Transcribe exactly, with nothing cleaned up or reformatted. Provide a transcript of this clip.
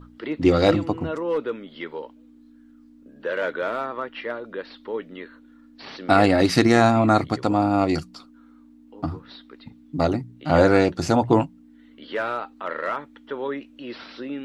пред всем народом его. Дорога в очах Господних смерть. Ah, y ahí sería una respuesta más abierta. Ah, ¿vale? A ver, empecemos con... Я раб твой и сын